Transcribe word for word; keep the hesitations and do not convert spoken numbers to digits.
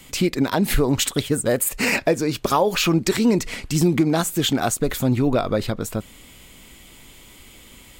in Anführungsstriche setzt. Also ich brauche schon dringend diesen gymnastischen Aspekt von Yoga, aber ich habe es da